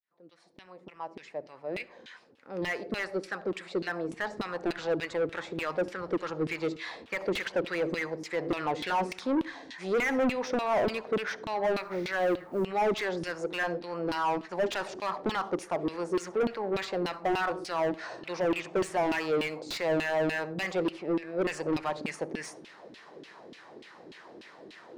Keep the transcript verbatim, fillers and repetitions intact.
do systemu informacji oświatowej i to jest dostępne oczywiście dla ministerstwa. My także będziemy prosili o dostęp do tego, żeby wiedzieć, jak to się kształtuje w województwie dolnośląskim. Wiemy już o, o niektórych szkołach, że młodzież ze względu na, zwłaszcza w szkołach ponadpodstawowych, ze względu właśnie na bardzo dużą liczbę zajęć będzie rezygnować niestety z